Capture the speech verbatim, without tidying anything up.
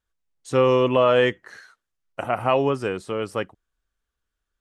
So like, h- how was it? So it's like